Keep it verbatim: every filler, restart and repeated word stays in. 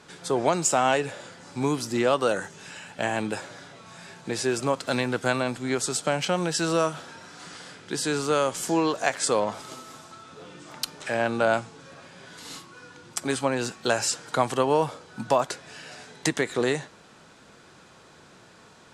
So one side moves the other, and this is not an independent wheel suspension. This is a this is a full axle, and uh, this one is less comfortable, but typically